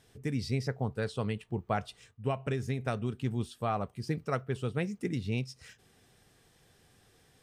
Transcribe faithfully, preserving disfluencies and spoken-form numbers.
inteligência acontece somente por parte do apresentador que vos fala, porque sempre trago pessoas mais inteligentes